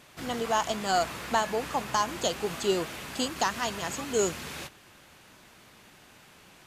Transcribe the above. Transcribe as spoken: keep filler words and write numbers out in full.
năm mươi ba N ba bốn không tám chạy cùng chiều, khiến cả hai ngã xuống đường.